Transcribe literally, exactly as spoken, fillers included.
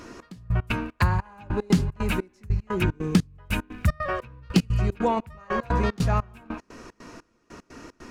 I will give it to you. If you want my loving child,